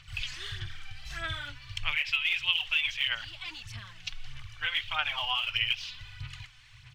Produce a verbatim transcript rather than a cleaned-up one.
Okay, so these little things here. Anytime. We're gonna be finding a lot of these.